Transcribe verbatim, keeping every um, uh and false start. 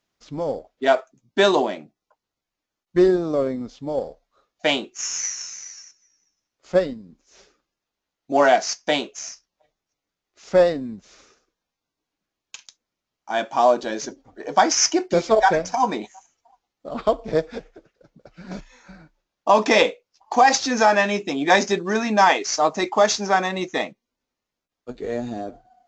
Small. Yep. Billowing. Billowing smoke. Faints. Faints. More S. Faints. Faints. I apologize. If, if I skip this, you okay. gotta tell me. Okay. Okay. Questions on anything. You guys did really nice. I'll take questions on anything. Okay, I have.